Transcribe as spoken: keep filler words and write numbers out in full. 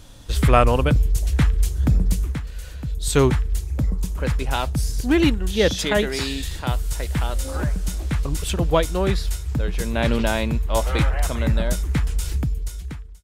just flat on a bit. So crispy hats. Really, yeah, shakery hat, tight hats. And sort of white noise. There's your nine oh nine offbeat coming in there.